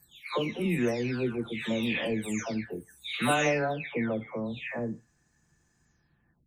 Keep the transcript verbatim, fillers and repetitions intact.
From India, he visited many Asian countries, Himalayas, Singapore, and